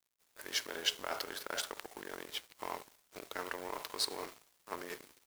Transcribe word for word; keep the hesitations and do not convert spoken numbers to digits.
elismerést, bátorítást kapok ugyanígy a munkámra vonatkozóan, ami